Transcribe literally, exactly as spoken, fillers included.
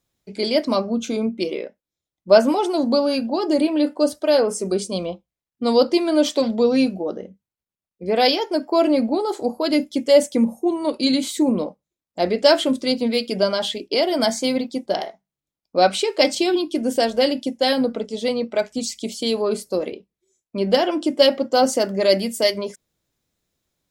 лет могучую империю. Возможно, в былые годы Рим легко справился бы с ними, но вот именно что в былые годы. Вероятно, корни гуннов уходят к китайским хунну или сюну, обитавшим в третьем веке до нашей эры на севере Китая. Вообще, кочевники досаждали Китаю на протяжении практически всей его истории. Недаром Китай пытался отгородиться от них